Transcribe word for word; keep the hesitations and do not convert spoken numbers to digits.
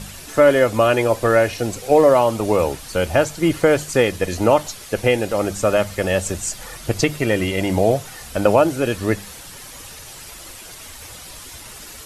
portfolio of mining operations all around the world. So it has to be first said that is not dependent on its South African assets particularly anymore, and the ones that it re